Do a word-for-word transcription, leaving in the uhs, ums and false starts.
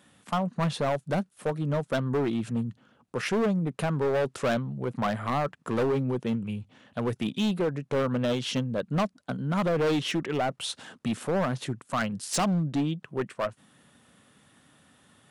found myself that foggy November evening pursuing the Camberwell tram with my heart glowing within me, and with the eager determination that not another day should elapse before I should find some deed which was